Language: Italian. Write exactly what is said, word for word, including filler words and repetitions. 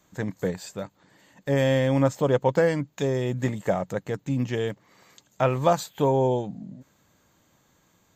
tempesta. È una storia potente e delicata che attinge al vasto